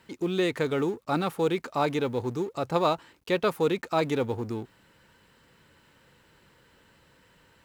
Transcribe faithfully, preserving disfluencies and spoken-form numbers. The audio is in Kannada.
ಈ ಉಲ್ಲೇಖಗಳು ಅನಫೊರಿಕ್ ಆಗಿರಬಹುದು ಅಥವಾ ಕೆಟಫೊರಿಕ್ ಆಗಿರಬಹುದು.